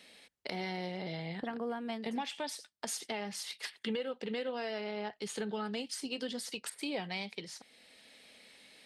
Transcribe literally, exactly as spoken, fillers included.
É, estrangulamento. É morte por as, as, é, primeiro, primeiro é estrangulamento seguido de asfixia, né? Que eles